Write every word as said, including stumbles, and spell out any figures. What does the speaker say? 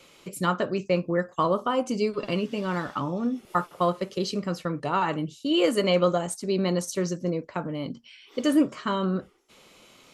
It's not that we think we're qualified to do anything on our own. Our qualification comes from God, and he has enabled us to be ministers of the new covenant. It doesn't come